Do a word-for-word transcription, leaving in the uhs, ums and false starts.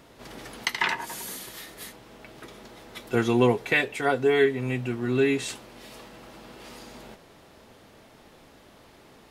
There's a little catch right there you need to release.